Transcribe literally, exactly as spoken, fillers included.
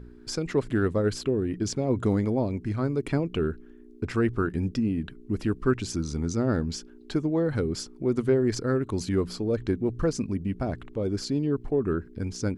The central figure of our story is now going along behind the counter, a draper indeed, with your purchases in his arms, to the warehouse where the various articles you have selected will presently be packed by the senior porter and sent